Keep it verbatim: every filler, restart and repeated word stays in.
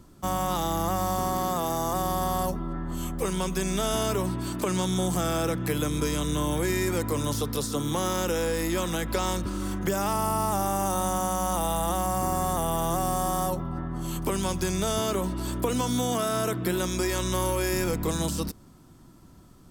Por más dinero, por más mujeres, que la envidia no vive, con nosotros se muere y yo no he cambiado. Por más dinero, por más mujeres, que la envidia no vive, con nosotros